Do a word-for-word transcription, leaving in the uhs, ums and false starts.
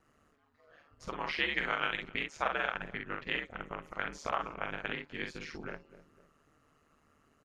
Zur Moschee gehören eine Gebetshalle, eine Bibliothek, ein Konferenzsaal und eine religiöse Schule.